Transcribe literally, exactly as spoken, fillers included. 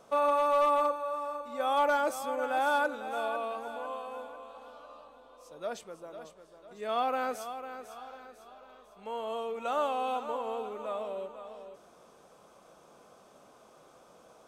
یا رسول الله صداش بزن یا رسول مولا مولا